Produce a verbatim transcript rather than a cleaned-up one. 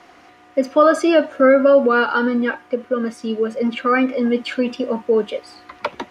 His policy of pro-World War Armagnac diplomacy was enshrined in the Treaty of Bourges.